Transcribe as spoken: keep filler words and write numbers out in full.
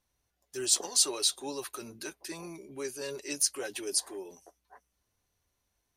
There is also a School of Conducting within its graduate school.